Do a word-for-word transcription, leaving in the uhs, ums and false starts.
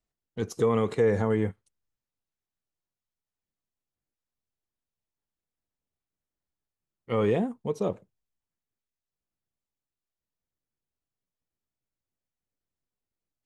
It's going okay. How are you? Oh yeah? What's up?